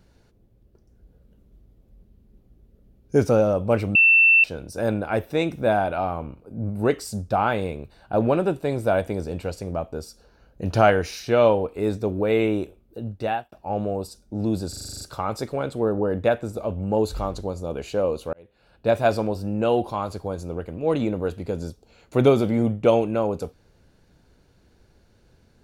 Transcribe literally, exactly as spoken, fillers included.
There's a bunch of and I think that um, Rick's dying, uh, one of the things that I think is interesting about this entire show is the way death almost loses consequence, where, where death is of most consequence in other shows, right? Death has almost no consequence in the Rick and Morty universe because, it's, for those of you who don't know, it's a